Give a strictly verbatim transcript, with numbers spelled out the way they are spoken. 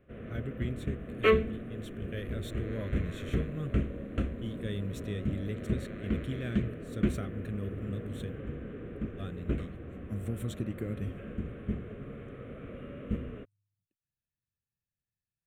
HyperGreenTech inspirerer store organisationer i at investere i elektrisk energilæring, så vi sammen kan nå hundrede procent ren energi. Og hvorfor skal de gøre det?